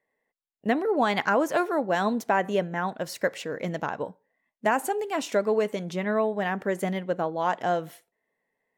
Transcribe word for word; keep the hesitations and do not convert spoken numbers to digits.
Number one, I was overwhelmed by the amount of scripture in the Bible. That's something I struggle with in general when I'm presented with a lot of